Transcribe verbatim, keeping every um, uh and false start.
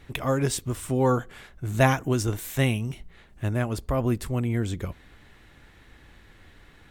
artists before that was a thing, and that was probably twenty years ago.